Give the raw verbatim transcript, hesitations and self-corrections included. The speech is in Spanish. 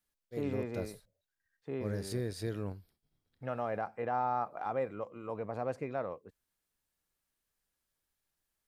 Sí, sí, sí, sí. pelotas, Sí, por sí, así sí. decirlo. No, no, era, era, a ver, lo, lo que pasaba es que, claro,